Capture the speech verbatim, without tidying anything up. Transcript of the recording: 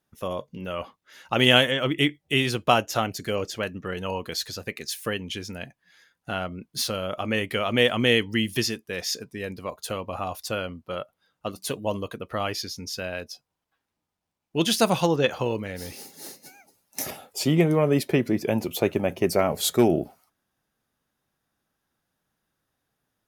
I thought, no. I mean, I, I, it is a bad time to go to Edinburgh in August because I think it's Fringe, isn't it? Um, so I may go. I may. I may revisit this at the end of October half term. But I took one look at the prices and said, "We'll just have a holiday at home, Amy." So you're going to be one of these people who ends up taking their kids out of school?